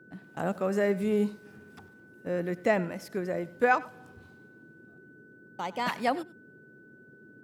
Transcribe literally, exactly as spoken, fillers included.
Alors, quand vous avez vu euh, le thème, est-ce que vous avez peur? 大家有